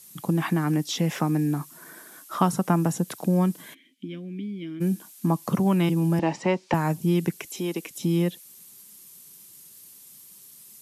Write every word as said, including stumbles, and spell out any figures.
نكون نحنا عم نتشافى منها، خاصة بس تكون يوميا مقرونة بممارسات تعذيب كتير كتير